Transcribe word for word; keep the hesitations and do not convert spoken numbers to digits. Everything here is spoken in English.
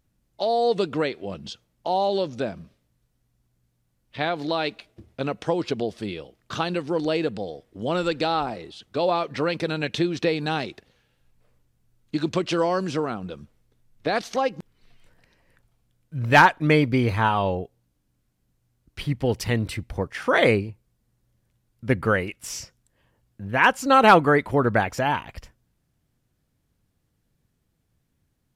all the great ones, all of them, have like an approachable feel, kind of relatable. One of the guys, go out drinking on a Tuesday night. You can put your arms around them. That's like... That may be how people tend to portray the greats. That's not how great quarterbacks act.